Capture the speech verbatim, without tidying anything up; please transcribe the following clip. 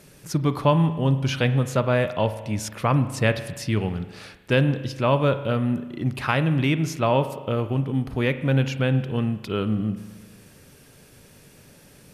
zu bekommen und beschränken uns dabei auf die Scrum-Zertifizierungen. Denn ich glaube, in keinem Lebenslauf rund um Projektmanagement und